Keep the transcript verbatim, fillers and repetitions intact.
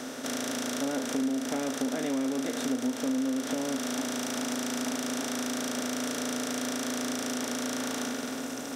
So that's more powerful. Anyway, we'll get to the bottom another time.